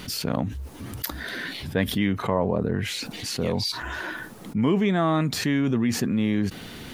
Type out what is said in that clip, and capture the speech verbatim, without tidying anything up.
So thank you, Carl Weathers. So yes. Moving on to the recent news.